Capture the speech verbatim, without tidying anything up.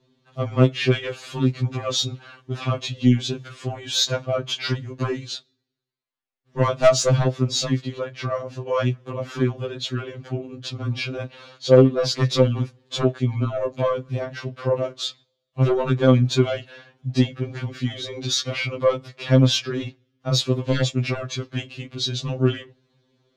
And make sure you're fully conversant with how to use it before you step out to treat your bees. Right, that's the health and safety lecture out of the way, but I feel that it's really important to mention it. So let's get on with talking more about the actual products. I don't want to go into a deep and confusing discussion about the chemistry, as for the vast majority of beekeepers it's not really